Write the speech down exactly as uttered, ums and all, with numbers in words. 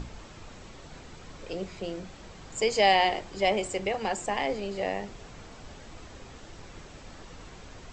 Enfim. Você já, já recebeu massagem? Já?